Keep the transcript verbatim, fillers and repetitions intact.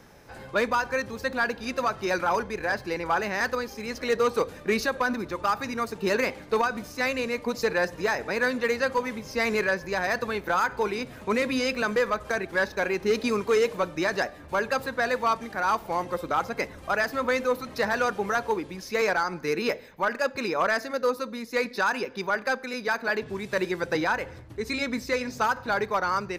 वहीं बात करें दूसरे खिलाड़ी की तो वह के एल राहुल भी रेस्ट लेने वाले हैं। तो वहीं सीरीज के लिए दोस्तों ऋषभ पंत भी जो काफी दिनों से खेल रहे हैं तो वह बीसीसीआई ने इन्हें खुद से रेस्ट दिया है। वहीं रविंद्र जडेजा को भी बीसीसीआई ने रेस्ट दिया है। तो वहीं विराट कोहली उन्हें भी एक लंबे वक्त का रिक्वेस्ट कर रहे थे कि उनको एक वक्त दिया जाए, वर्ल्ड कप से पहले वो अपनी खराब फॉर्म को सुधार सके। और ऐसे में वहीं दोस्तों चहल और बुमराह को भी बीसीसीआई आराम दे रही है वर्ल्ड कप के लिए। और ऐसे में दोस्तों बीसीसीआई चाह रही है कि वर्ल्ड कप के लिए यह खिलाड़ी पूरी तरीके से तैयार है, इसीलिए बीसीसीआई इन सात खिलाड़ी को आराम दे